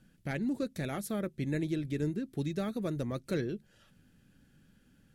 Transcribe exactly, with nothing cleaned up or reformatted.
பன்முக கலாசார பின்னணியில் இருந்து புதிதாக வந்த மக்கள்